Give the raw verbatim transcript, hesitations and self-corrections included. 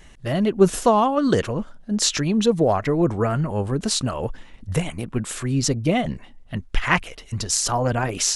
Then it would thaw a little, and streams of water would run over the snow. Then it would freeze again and pack it into solid ice.